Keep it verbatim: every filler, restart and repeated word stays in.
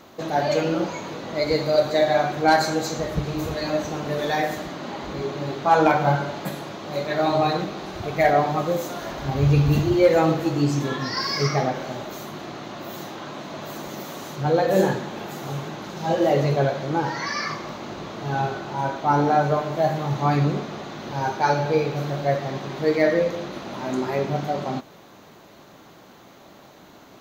তার জন্য এই যে দরজাটা খোলা ছিল সেটা ফিটিং করে নেব সন্ধ্যেবেলায়। পাল্লাটা এটা রং হয়নি, এটা রং হবে। আর এই যে গ্রিলের রং কি দিয়েছি দেখুন, এই কালারটা ভালো লাগবে না? ভালো লাগছে কালারটা না? আর পাল্লার রংটা এখনো হয়নি, কালকে এই ঘরটা প্রায় কমপ্লিট হয়ে যাবে। আর মায়ের ঘরটাও কমপ্লিট